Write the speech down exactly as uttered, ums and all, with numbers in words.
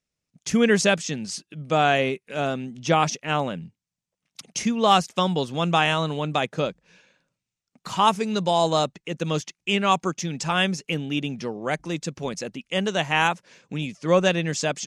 two interceptions by um, Josh Allen, two lost fumbles, one by Allen, one by Cook, coughing the ball up at the most inopportune times and leading directly to points. At the end of the half, when you throw that interception,